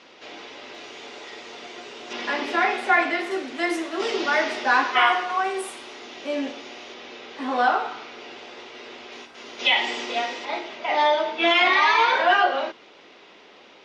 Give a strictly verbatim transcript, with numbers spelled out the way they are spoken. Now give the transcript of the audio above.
I'm sorry, sorry, there's a, there's a really large background noise in, hello? Yes. Yes. Hello. Yes.